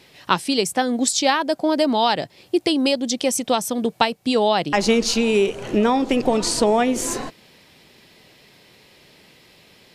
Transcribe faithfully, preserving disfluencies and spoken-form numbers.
A filha está angustiada com a demora e tem medo de que a situação do pai piore. A gente não tem condições